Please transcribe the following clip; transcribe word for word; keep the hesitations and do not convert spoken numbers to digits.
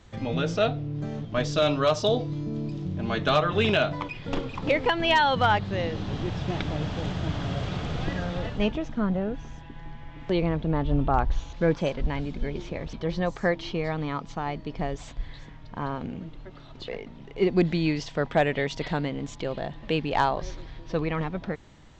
Melissa, my son Russell, and my daughter Lena. Here come the owl boxes. Nature's Condos. So you're gonna have to imagine the box rotated ninety degrees here. There's no perch here on the outside because um, it, it would be used for predators to come in and steal the baby owls. So we don't have a perch.